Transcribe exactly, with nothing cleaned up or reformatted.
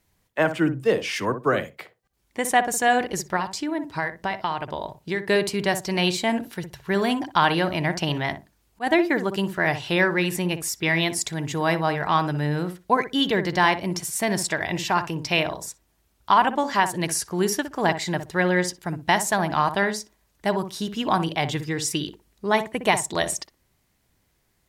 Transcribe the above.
after this short break. This episode is brought to you in part by Audible, your go-to destination for thrilling audio entertainment. Whether you're looking for a hair-raising experience to enjoy while you're on the move, or eager to dive into sinister and shocking tales, Audible has an exclusive collection of thrillers from best-selling authors that will keep you on the edge of your seat, like The Guest List.